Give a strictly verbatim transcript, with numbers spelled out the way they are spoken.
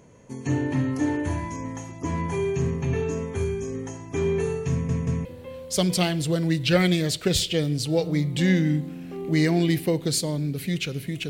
Sometimes when we journey as Christians, what we do, we only focus on the future, the future.